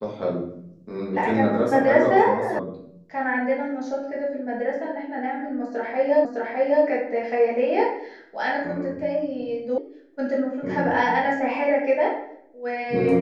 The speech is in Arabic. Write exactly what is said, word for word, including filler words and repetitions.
طب حلو. مم، لا، في كان في المدرسة حاجة المدرسة وفي المسرح؟ كان عندنا النشاط كده في المدرسة ان احنا نعمل مسرحية مسرحية كانت خيالية. وانا كنت مم. تاني دور. كنت المفروض مم. هبقى انا ساحرة كده و... مم.